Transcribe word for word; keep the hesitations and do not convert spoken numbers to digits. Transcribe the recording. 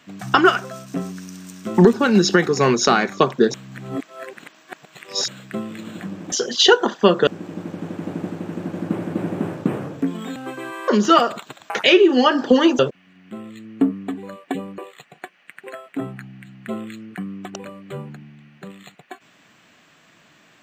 I'm not... We're putting the sprinkles on the side. Fuck this. Shut the fuck up. Thumbs up. eighty-one points.